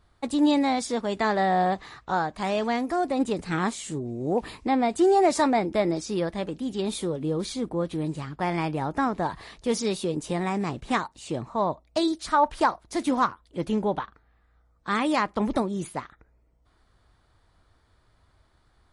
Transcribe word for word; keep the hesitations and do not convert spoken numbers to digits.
今天呢是回到了呃台湾高等检察署，那么今天的上半段呢是由台北地检署刘世国主任检察官来聊到的，就是选前来买票，选后 A 钞票，这句话有听过吧？哎呀，懂不懂意思啊？